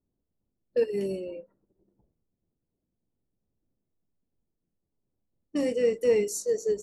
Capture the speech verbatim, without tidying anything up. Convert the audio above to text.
对对对对，是是